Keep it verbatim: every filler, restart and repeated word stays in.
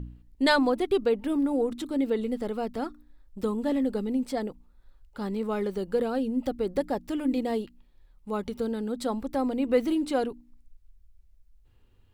నా మొదటి బెడ్రూమ్ను ఊడ్చుకొని వెళ్ళిన తర్వాత దొంగలను గమనించాను, కానీ వాళ్ళ దగ్గర ఇంత పెద్ద కత్తులుండినాయి. వాటితో నన్ను చంపుతామని బెదిరించారు.